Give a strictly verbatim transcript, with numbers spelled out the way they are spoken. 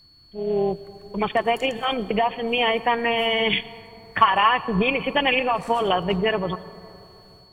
που, που μας κατέκλυσαν την κάθε μία. Ήταν χαρά, συγκίνηση, ήταν λίγο απ' όλα. Δεν ξέρω πώς να